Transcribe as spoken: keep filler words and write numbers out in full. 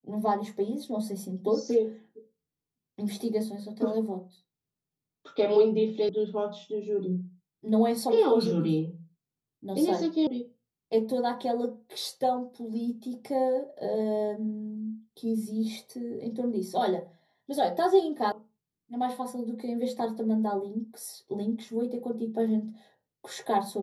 em vários países, não sei se em todos, Sim. investigações ao televoto. Porque é muito diferente dos votos do júri. Não é só... Quem é o júri? Não sei. sei quem é. É toda aquela questão política um, que existe em torno disso. Olha, mas olha, estás aí em casa, é mais fácil do que em vez de estar-te a mandar links, links, vou ir ter contigo para a gente buscar sobre